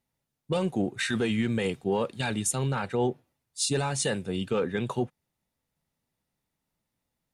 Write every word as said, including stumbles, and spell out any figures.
湾谷是位于美国亚利桑那州希拉县的一个人口